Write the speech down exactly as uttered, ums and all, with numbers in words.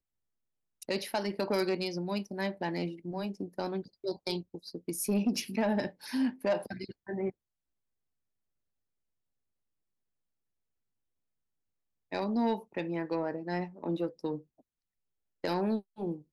Eu te falei que eu organizo muito, né, planejo muito, então não tive o tempo suficiente pra pra poder planejar. É o novo pra mim agora, né, onde eu tô. Então